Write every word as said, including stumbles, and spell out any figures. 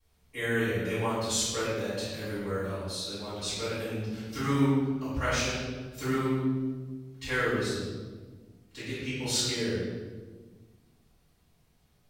area. They want to spread that to everywhere else. They want to spread it, and through oppression, through terrorism, to get people scared.